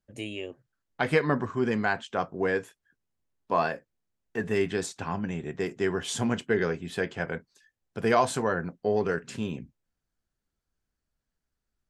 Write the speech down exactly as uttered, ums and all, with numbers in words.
Do you? I can't remember who they matched up with, but they just dominated. They they were so much bigger, like you said, Kevin, but they also were an older team.